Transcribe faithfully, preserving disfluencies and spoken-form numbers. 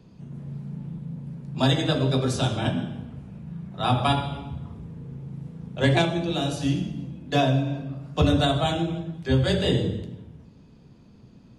Mari kita buka bersama rapat rekapitulasi dan penetapan D P T